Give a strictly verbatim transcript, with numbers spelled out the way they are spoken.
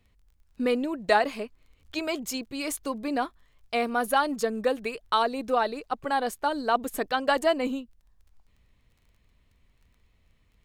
ਮੈਨੂੰ ਡਰ ਹੈ ਕੀ ਮੈਂ ਜੀ ਪੀ ਐੱਸ ਤੋਂ ਬਿਨਾਂ ਐੱਮਾਜ਼ਾਨ ਜੰਗਲ ਦੇ ਆਲੇ ਦੁਆਲੇ ਆਪਣਾ ਰਸਤਾ ਲੱਭ ਸਕਾਂਗਾ ਜਾਂ ਨਹੀਂ